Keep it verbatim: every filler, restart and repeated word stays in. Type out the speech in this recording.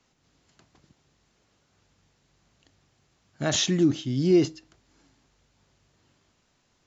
а шлюхи есть